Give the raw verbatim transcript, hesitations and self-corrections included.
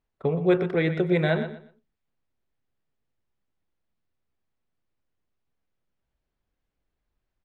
¿Cómo fue tu proyecto final?